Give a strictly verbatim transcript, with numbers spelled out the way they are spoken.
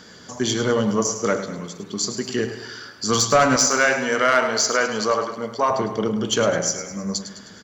тисяч гривень у двадцять третьому році. Тобто все-таки зростання середньої, реальної середньої заробітної плати передбачається на наступний.